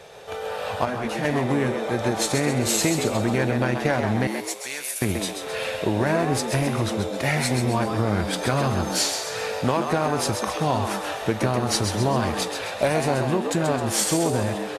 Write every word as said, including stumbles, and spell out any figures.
I became aware that, that standing in the centre, I began to make out a man's bare feet. Around his ankles were dazzling white robes, garments. Not garments of cloth, but garments of light. As I looked out and saw that,